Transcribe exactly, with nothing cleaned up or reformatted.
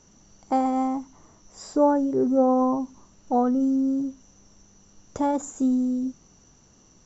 e soilio oli tesi